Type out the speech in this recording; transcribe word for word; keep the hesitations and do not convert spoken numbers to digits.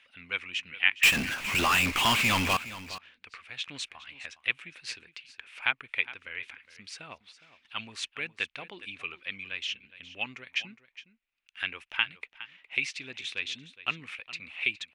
and revolutionary action, relying partly on violence, the professional spy has every facility to fabricate the very facts themselves, and will spread the double evil of emulation in one direction, and of panic, hasty legislation, unreflecting hate